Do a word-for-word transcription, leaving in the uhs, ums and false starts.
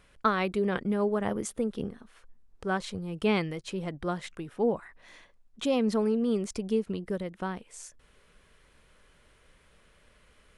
I do not know what I was thinking of, blushing again that she had blushed before. James only means to give me good advice.